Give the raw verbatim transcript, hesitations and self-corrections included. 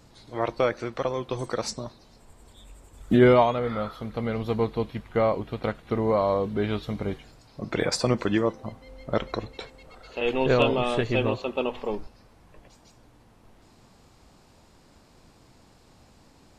Marto, jak to vypadalo u toho krasna? Jo, já nevím, já jsem tam jenom zabil toho týpka u toho traktoru a běžel jsem pryč. Dobrý, já stanu podívat na airport. Sejdnul jsem, sejdnul jsem ten offroad.